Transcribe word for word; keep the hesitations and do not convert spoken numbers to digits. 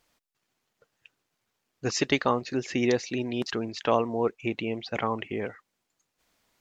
The city council seriously needs to install more A T Ms around here.